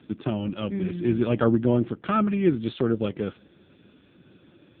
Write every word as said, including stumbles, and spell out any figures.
the tone of mm-hmm. this? Is it like, are we going for comedy? Is it just sort of like a